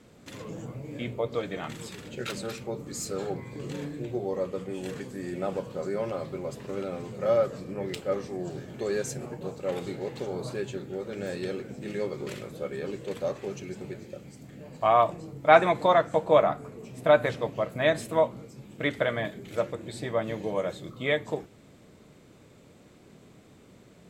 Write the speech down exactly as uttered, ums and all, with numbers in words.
i po toj dinamici. Čeka se još potpis ovog ugovora da bi u biti nabavka aviona bila sprovedena do kraja. Mnogi kažu do jeseni bi to trebalo biti gotovo, sljedeće godine je li, ili ove godine u stvari, je li to tako, hoće li to biti tako? Pa, radimo korak po korak. Strateško partnerstvo, pripreme za potpisivanje ugovora su u tijeku.